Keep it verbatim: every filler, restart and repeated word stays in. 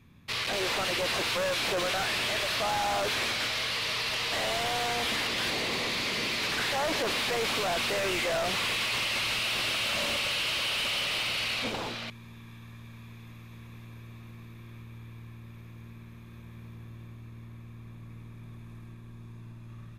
I just want to get the brim so we're not in the clouds. And try some face left, there you go.